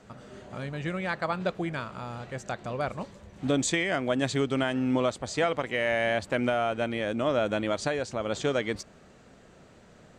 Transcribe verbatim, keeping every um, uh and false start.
M'imagino ja acabant de cuinar aquest acte, Albert, no? Doncs sí, enguany ha sigut un any molt especial perquè estem d'aniversari, de celebració d'aquests